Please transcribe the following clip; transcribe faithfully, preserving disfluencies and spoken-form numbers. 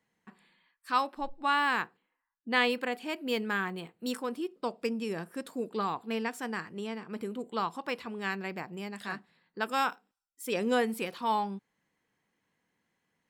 เขาพบว่าในประเทศเมียนมาเนี่ยมีคนที่ตกเป็นเหยื่อคือถูกหลอกในลักษณะนี้นะมันถึงถูกหลอกเข้าไปทำงานอะไรแบบนี้นะคะแล้วก็เสียเงินเสียทอง